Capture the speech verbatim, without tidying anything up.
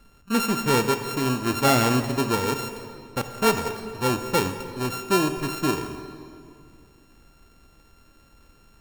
Missus Herbert seemed resigned to the worst, but Herbert, though faint, was still pursuing.